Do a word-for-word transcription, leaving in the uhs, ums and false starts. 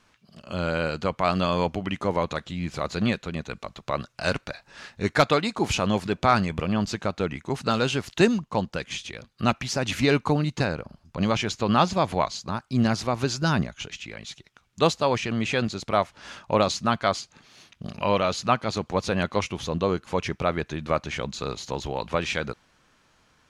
To pan opublikował taki, a nie, to nie ten pan, to pan R P. Katolików, szanowny panie, broniący katolików, należy w tym kontekście napisać wielką literą, ponieważ jest to nazwa własna i nazwa wyznania chrześcijańskiego. Dostał osiem miesięcy spraw oraz nakaz oraz nakaz opłacenia kosztów sądowych w kwocie prawie dwa tysiące sto złotych. dwadzieścia jeden